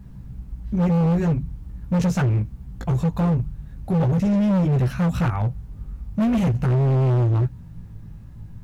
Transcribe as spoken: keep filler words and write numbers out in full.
ไม่รู้เรื่องมันจะสั่งเอาข้าวกล้องกูบอกว่าที่นี่ไม่มีมีแต่ข้าวขาวไม่ไม่เห็นตังค์เลยวะ